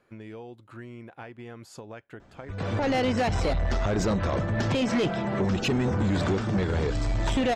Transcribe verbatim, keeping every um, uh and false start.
The old green I B M Selectric type. Polarizasyon. Horizontal. Tezlik. on iki bin yüz kırk megahertz. Süre.